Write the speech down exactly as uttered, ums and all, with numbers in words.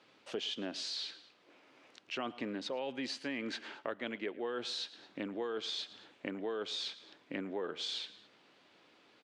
selfishness, drunkenness, all these things are going to get worse and worse and worse and worse.